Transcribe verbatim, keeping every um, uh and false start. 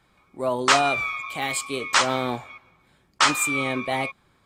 Roll up, cash get thrown. M C M back.